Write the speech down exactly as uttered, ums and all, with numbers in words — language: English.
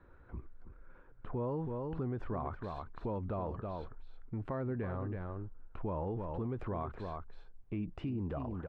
twelve Plymouth Rocks, twelve dollars. And farther down, twelve Plymouth Rocks, eighteen dollars.